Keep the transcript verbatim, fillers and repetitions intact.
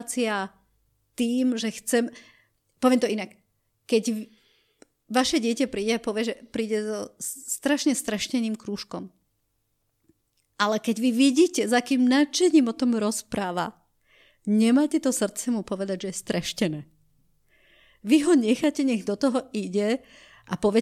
tým, že chcem... Poviem to inak. Keď vaše dieťa príde a povie, že príde so strašne strašneným krúžkom. Ale keď vy vidíte, za akým nadšením o tom rozpráva, nemáte to srdce mu povedať, že je streštené. Vy ho necháte, nech do toho ide a poviete